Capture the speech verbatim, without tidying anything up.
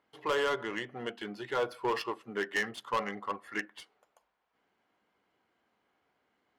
Cosplayer gerieten mit den Sicherheitsvorschriften der Gamescom in Konflikt.